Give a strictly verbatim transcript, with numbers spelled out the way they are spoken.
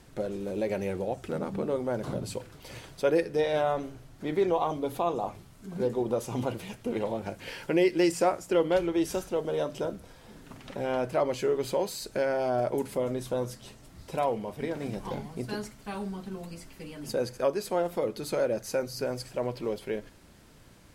eller lägga ner vapnen på en ung människa eller så. Så det, det är, vi vill nog anbefalla det goda samarbete vi har här. Hörrni, Lisa Strömmer, Lovisa Strömmer egentligen, eh, traumakirurg hos oss, eh, ordförande i Svensk Traumaförening heter ja, det. Svensk Traumatologisk Förening. Svensk, ja, det sa jag förut, då sa jag rätt. Svensk, Svensk Traumatologisk Förening.